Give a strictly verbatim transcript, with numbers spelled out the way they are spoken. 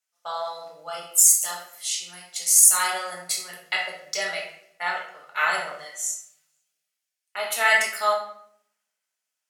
bald white stuff, she might just sidle into an epidemic bout of idleness. I tried to call...